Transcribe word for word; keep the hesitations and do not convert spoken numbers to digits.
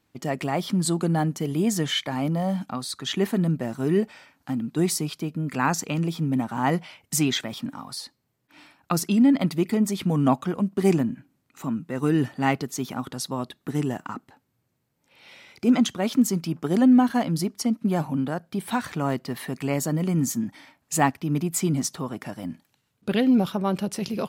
Dergleichen sogenannte Lesesteine aus geschliffenem Beryl, einem durchsichtigen, glasähnlichen Mineral, Sehschwächen aus. Aus ihnen entwickeln sich Monokel und Brillen. Vom Beryl leitet sich auch das Wort Brille ab. Dementsprechend sind die Brillenmacher im siebzehnten Jahrhundert die Fachleute für gläserne Linsen, sagt die Medizinhistorikerin. Brillenmacher waren tatsächlich auch